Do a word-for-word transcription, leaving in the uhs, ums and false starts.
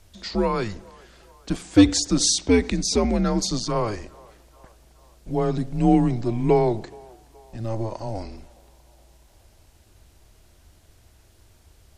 try to fix the speck in someone else's eye while ignoring the log in our own.